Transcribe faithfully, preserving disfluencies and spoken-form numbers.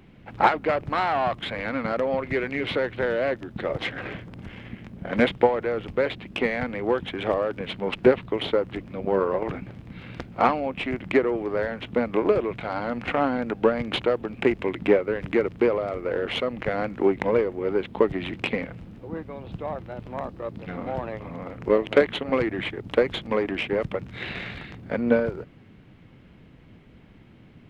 I've got my ox in, and I don't want to get a new Secretary of Agriculture. And this boy does the best he can, and he works as hard, and it's the most difficult subject in the world. And I want you to get over there and spend a little time trying to bring stubborn people together and get a bill out of there of some kind that we can live with as quick as you can. We're going to start that markup in the right, morning. All right. Well, take some leadership. Take some leadership, and and. Uh,